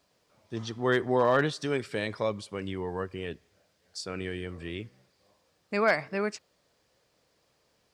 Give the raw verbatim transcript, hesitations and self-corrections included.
Did you were were artists doing fan clubs when you were working at Sony or U M G? They were. They were.